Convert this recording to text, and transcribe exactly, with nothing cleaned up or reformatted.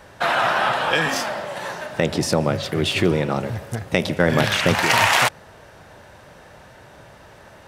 Thank you so much. It was truly an honor. Thank you very much. Thank you.